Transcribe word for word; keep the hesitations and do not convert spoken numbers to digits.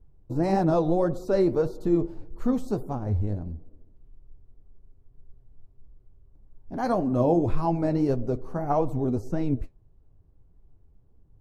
Hosanna, Lord, save us, to crucify him. And I don't know how many of the crowds were the same people